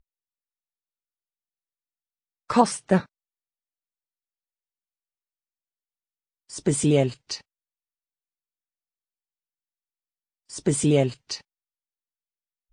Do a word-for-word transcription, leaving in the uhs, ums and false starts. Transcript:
Koste. Spesielt. Spesielt.